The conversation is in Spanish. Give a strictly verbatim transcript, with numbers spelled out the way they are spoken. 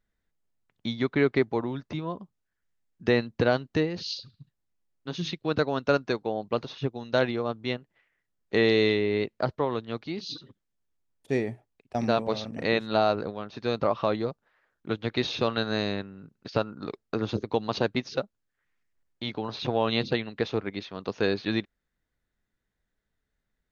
Y yo creo que por último, de entrantes, no sé si cuenta como entrante o como plato secundario más bien. Eh, ¿has probado los ñoquis? Sí, están muy Nada, buenos pues los ñoquis. en la, bueno, el sitio donde he trabajado yo, los ñoquis son en, en- están, lo- los hacen con masa de pizza y con una salsa boloñesa y un queso riquísimo. Entonces, yo diría